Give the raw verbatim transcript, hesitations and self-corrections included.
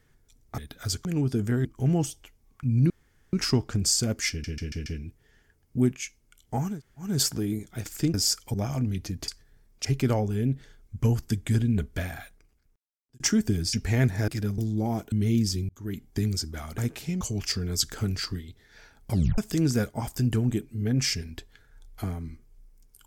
as a woman with a very almost neutral conception, which honest, honestly I think has allowed me to t- take it all in, both the good and the bad. The truth is, Japan has a lot of amazing, great things about it. I came culture and as a country, a lot of things that often don't get mentioned. Um,